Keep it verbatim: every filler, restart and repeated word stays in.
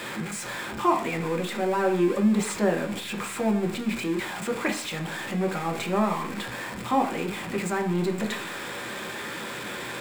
partly in order to allow you undisturbed to perform the duty of a Christian in regard to your aunt, partly because I needed the